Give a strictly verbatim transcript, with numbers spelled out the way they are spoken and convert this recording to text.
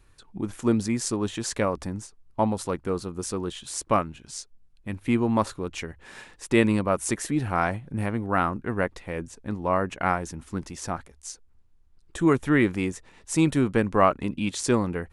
with flimsy siliceous skeletons, almost like those of the siliceous sponges, and feeble musculature, standing about six feet high and having round, erect heads and large eyes and flinty sockets. Two or three of these seem to have been brought in each cylinder,